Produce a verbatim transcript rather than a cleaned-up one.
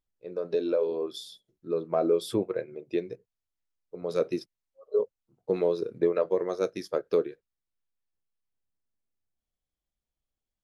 en donde los, los malos sufren, ¿me entiende? Como satisfactorio, como de una forma satisfactoria.